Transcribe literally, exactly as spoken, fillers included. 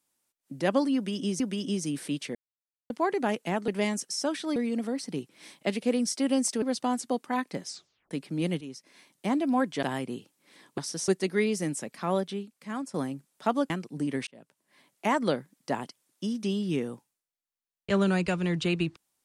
W B E Z feature. Supported by Adler Advanced Social University, educating students to a responsible practice, the communities, and a more just society. With degrees in psychology, counseling, public and leadership. Adler dot e d u. Illinois Governor J B